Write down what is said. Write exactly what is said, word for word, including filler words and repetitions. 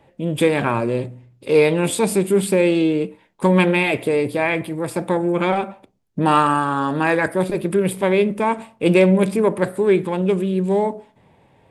in generale. E non so se tu sei come me, che, che hai anche questa paura, ma, ma è la cosa che più mi spaventa ed è il motivo per cui quando vivo